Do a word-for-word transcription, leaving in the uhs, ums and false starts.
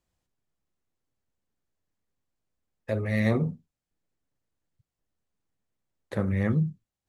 تمام. تمام.